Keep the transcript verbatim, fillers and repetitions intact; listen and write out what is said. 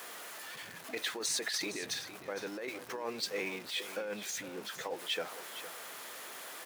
It was succeeded by the Late Bronze Age Urnfield culture.